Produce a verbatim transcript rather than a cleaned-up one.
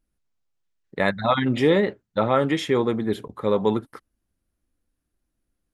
Yani daha önce daha önce şey olabilir. O kalabalık